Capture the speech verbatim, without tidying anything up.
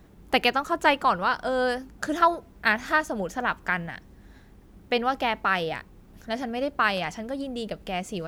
แต่แกต้องเข้าใจก่อนว่าเออคือถ้าอ่ะถ้าสมมติสลับกันอะเป็นว่าแกไปอะแล้วฉันไม่ได้ไปอะฉันก็ยินดีกับแกสิ